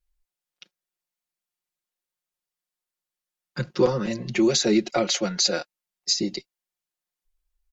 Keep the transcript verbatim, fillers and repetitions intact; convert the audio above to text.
Actualment juga cedit al Swansea City.